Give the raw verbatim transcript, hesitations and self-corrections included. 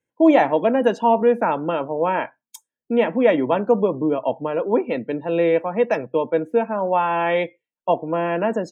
ผู้ใหญ่เขาก็น่าจะชอบด้วยซ้ำอ่ะเพราะว่าเนี่ยผู้ใหญ่อยู่บ้านก็เบื่อๆออกมาแล้วอุ๊ยเห็นเป็นทะเลเขาให้แต่งตัวเป็นเสื้อฮาวายออกมาน่าจะ